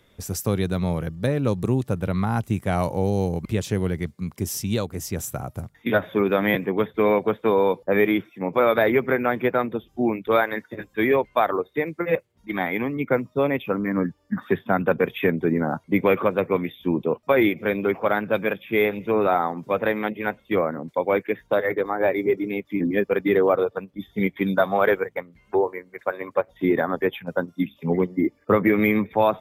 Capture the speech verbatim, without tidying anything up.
questa storia d'amore, bella o brutta, drammatica o piacevole che, che sia o che sia stata? Sì, assolutamente, questo, questo è verissimo. Poi vabbè, io prendo anche tanto spunto, eh, nel senso, io parlo sempre di me, in ogni canzone c'è almeno il sessanta per cento di me, di qualcosa che ho vissuto. Poi prendo il quaranta per cento da un po' tra immaginazione, un po' qualche storia che magari vedi nei film. Io per dire guardo tantissimi film d'amore perché boh, mi, mi fanno impazzire, a me piacciono tantissimo, quindi proprio mi infosto